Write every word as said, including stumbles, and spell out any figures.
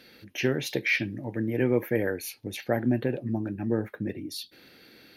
Jurisdiction over Native affairs was fragmented among a number of committees.